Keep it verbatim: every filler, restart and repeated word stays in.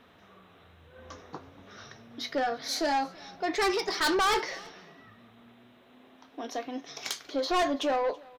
Let's go. So, I'm gonna try and hit the handbag. One second. Just like the jolt.